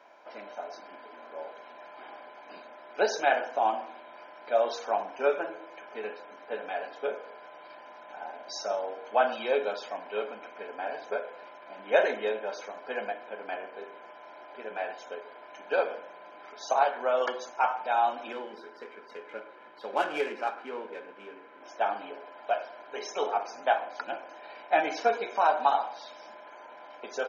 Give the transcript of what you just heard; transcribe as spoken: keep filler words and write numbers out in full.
ten thousand people enrolled. This marathon goes from Durban to Pietermaritzburg. Uh, so one year goes from Durban to Pietermaritzburg, and the other year goes from Pietermaritzburg, Pietermaritzburg to Durban. Through side roads, up, down, hills, et cetera, et cetera. So one year is uphill, the other year is downhill. But there's still ups and downs, you know. And it's fifty-five miles. It's a